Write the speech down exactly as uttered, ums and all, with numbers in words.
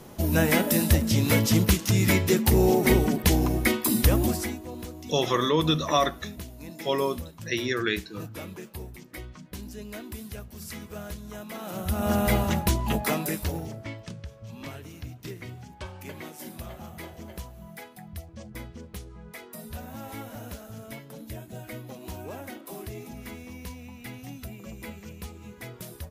Overloaded Ark followed a year later.